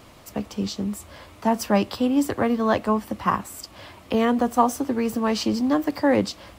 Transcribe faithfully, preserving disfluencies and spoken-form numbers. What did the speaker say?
expectations. That's right, Katie isn't ready to let go of the past. And that's also the reason why she didn't have the courage